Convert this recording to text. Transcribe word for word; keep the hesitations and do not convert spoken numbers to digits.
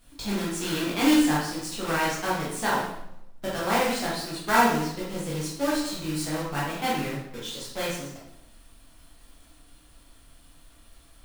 tendency in any substance to rise of itself, but the lighter substance rises because it is forced to do so by the heavier, which displaces it.